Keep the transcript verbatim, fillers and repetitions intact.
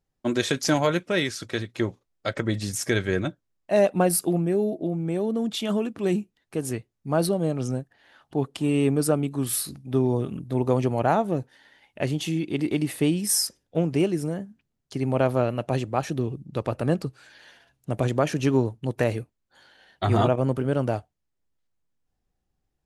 Não deixa de ser um roleplay isso que, que eu acabei de descrever, né? É, mas o meu, o meu não tinha roleplay. Quer dizer, mais ou menos, né? Porque meus amigos do, do lugar onde eu morava, a gente, ele, ele fez um deles, né? Que ele morava na parte de baixo do, do apartamento. Na parte de baixo, eu digo, no térreo. E eu Aham. morava no primeiro andar.